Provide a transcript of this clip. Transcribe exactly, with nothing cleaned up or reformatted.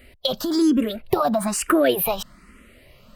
Equilíbrio em todas as coisas.